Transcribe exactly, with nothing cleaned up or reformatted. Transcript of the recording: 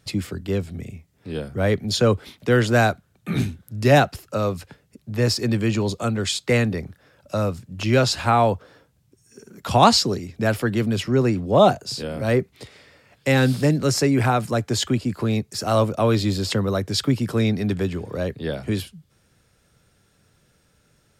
to forgive me. Yeah. Right? And so there's that depth of this individual's understanding of just how costly that forgiveness really was, yeah. right? And then let's say you have like the squeaky clean, I always use this term, but like the squeaky clean individual, right? Yeah. Who's